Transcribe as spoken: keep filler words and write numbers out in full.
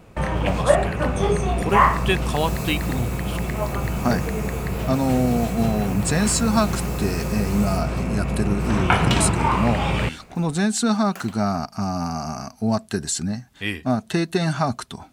いますけれども、これって変わっていくものですか？はい、あのー、全数把握って、えー、今やってるわけですけれども、この全数把握があ終わってですね、ええまあ、定点把握と